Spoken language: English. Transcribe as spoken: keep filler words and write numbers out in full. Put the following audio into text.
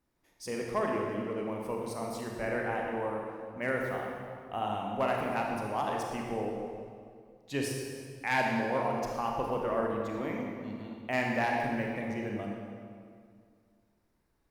say, the cardio that you really want to focus on so you're better at your marathon. Um, what I think happens a lot is people just add more on top of what they're already doing, mm-hmm. and that can make things even money.